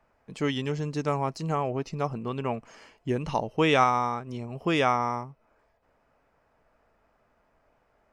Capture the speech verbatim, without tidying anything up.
就是研究生阶段的话，经常我会听到很多那种研讨会啊、年会啊。